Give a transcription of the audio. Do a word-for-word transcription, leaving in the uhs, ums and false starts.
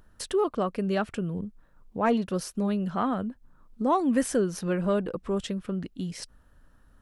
It's two o'clock in the afternoon. While it was snowing hard, long whistles were heard approaching from the east.